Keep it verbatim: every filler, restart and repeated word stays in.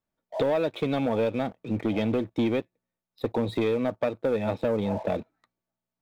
Toda la China moderna, incluyendo el Tíbet, se considera una parte de Asia Oriental.